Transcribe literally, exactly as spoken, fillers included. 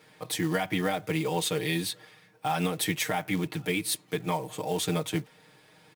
not too rappy rap, but he also is uh, not too trappy with the beats, but not also not too